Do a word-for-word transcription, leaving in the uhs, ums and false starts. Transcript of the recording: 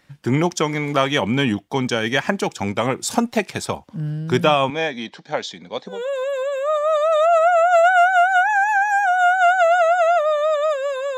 등록 정당이 없는 유권자에게 한쪽 정당을 선택해서 음. 그 다음에 이 투표할 수 있는 거 어떻게 보면